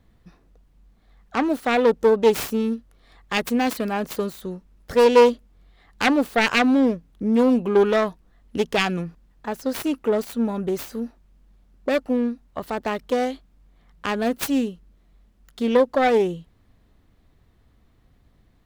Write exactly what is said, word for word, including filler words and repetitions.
Amufa loto besi ati national sonso trele amufa amu nyunglo likanu asusi klosumo besu kpekun ofatake anati kilokoe